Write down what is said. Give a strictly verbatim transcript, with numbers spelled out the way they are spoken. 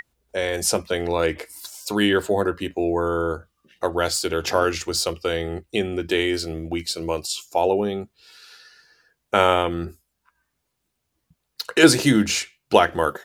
and something like three or four hundred people were arrested or charged with something in the days and weeks and months following. Um, it was a huge black mark